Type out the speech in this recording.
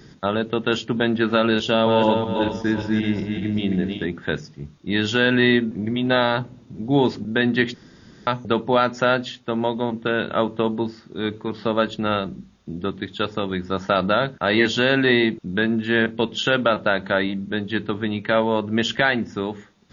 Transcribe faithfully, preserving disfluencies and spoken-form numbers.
ale to też tu będzie zależało od decyzji gminy w tej kwestii. Jeżeli gmina Głódzk będzie chciała dopłacać, to mogą ten autobus kursować na dotychczasowych zasadach, a jeżeli będzie potrzeba taka i będzie to wynikało od mieszkańców